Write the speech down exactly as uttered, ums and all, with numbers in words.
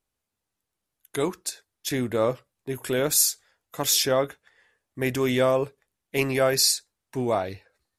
Gowt, jiwdo, niwclews, corsiog, meudwyol, einioes, bwâu.